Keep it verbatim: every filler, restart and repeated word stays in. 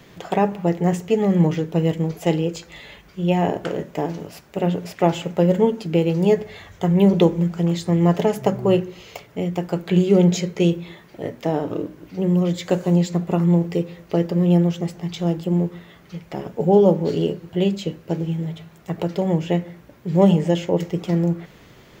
Храпывать на спину он может повернуться, лечь. Я это спрашиваю, повернуть тебя или нет. Там неудобно, конечно, он матрас такой, это как клеенчатый, это немножечко, конечно, прогнутый, поэтому мне нужно сначала ему это голову и плечи подвинуть, а потом уже ноги за шорты тяну.